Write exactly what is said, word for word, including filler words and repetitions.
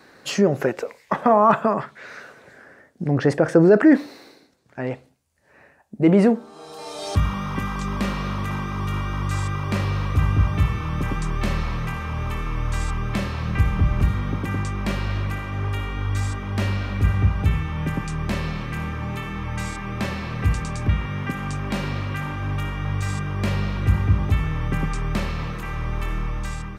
dessus en fait. Donc j'espère que ça vous a plu. Allez, des bisous.